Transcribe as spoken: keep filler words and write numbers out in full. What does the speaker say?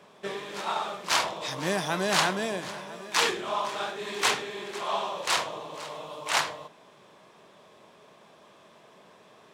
همه همه همه